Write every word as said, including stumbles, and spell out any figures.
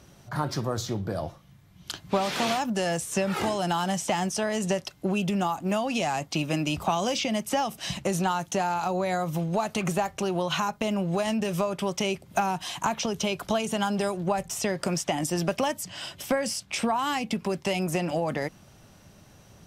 controversial bill? Well, Caleb, the simple and honest answer is that we do not know yet. Even the coalition itself is not uh, aware of what exactly will happen, when the vote will take uh, actually take place, and under what circumstances. But let's first try to put things in order.